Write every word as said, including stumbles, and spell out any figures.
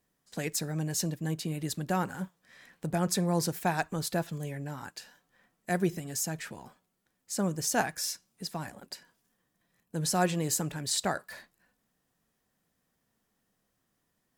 Plates are reminiscent of nineteen eighties Madonna. The bouncing rolls of fat most definitely are not. Everything is sexual. Some of the sex is violent. The misogyny is sometimes stark.